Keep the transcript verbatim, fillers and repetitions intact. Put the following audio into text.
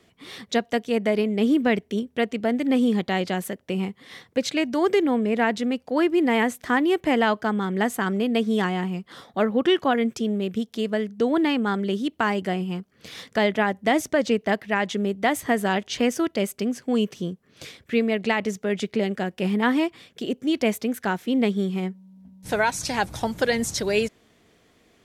जब तक ये दरें नहीं बढ़ती, प्रतिबंध नहीं हटाए जा सकते हैं। पिछले दो दिनों में राज्य में कोई भी नया स्थानीय फैलाव का मामला सामने नहीं आया है और होटल क्वारंटीन में भी केवल दो नए मामले ही पाए गए हैं। कल रात दस बजे तक राज्य में दस हज़ार छः सौ टेस्टिंग्स हुई थी। प्रीमियर ग्लैडिस बर्जिक्लियन का कहना है कि इतनी टेस्टिंग्स काफ़ी नहीं हैं। For us to have confidence to ease